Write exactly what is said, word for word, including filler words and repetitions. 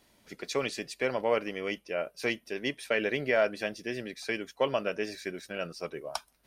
Kvalifikatsioonis sõitis Berma Power Teami võitja sõitja Vips välja ringiajad, mis andsid esimeseks sõiduks kolmanda ja teiseks sõiduks neljanda stardikoha.